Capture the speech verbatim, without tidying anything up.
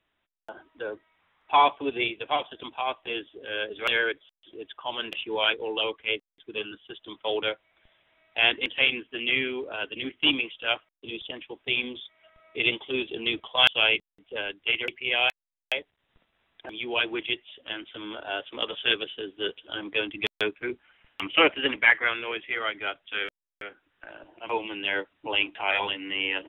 the path with the the file system path is uh, is right there. It's it's common F U I all lowercase within the system folder, and it contains the new uh, the new theming stuff, the new central themes. It includes a new client-side uh, data A P I, um, U I widgets, and some uh, some other services that I'm going to go through. I'm sorry if there's any background noise here. I got uh, uh, a home and they're laying tile in the uh,